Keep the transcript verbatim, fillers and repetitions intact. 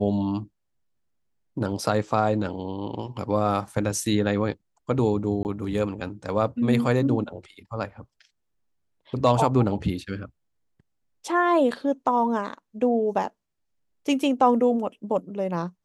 มุมหนังไซไฟหนังแบบว่าแฟนตาซีอะไรพวกเนี้ยก็ดูดูดูเยอะเหมือนกันแต่ว่าอืไม่ค่อยได้ดูหนังมผีเท่าไหร่ครับคุณตองชอบดูหนังผีใช่ไหมครับใช่คือตองอ่ะดูแบบจริงๆตองดูหมดหมดเลยนะ